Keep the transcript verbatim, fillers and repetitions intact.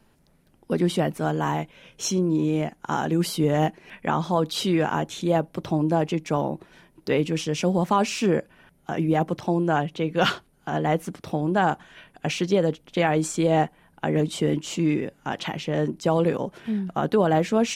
我就选择来悉尼啊、呃、留学，然后去啊、呃、体验不同的这种对就是生活方式，呃语言不通的这个呃来自不同的呃世界的这样一些啊、呃、人群去啊、呃、产生交流。嗯，呃对我来说是